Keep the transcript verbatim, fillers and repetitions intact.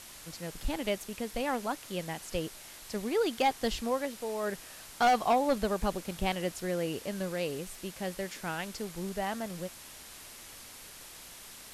to know the candidates, because they are lucky in that state to really get the smorgasbord of all of the Republican candidates really in the race, because they're trying to woo them and win